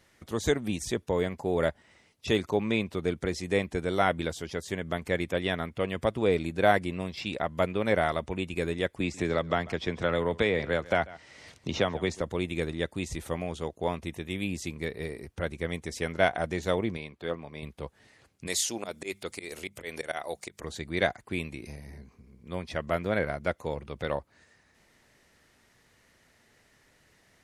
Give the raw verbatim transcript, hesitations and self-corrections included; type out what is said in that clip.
altro servizio. E poi ancora c'è il commento del presidente dell'A B I, l'Associazione Bancaria Italiana, Antonio Patuelli: Draghi non ci abbandonerà, la politica degli acquisti della Banca Centrale Europea. In realtà, diciamo, questa politica degli acquisti, il famoso quantitative easing, eh, praticamente si andrà ad esaurimento, e al momento nessuno ha detto che riprenderà o che proseguirà, quindi eh, non ci abbandonerà, d'accordo, però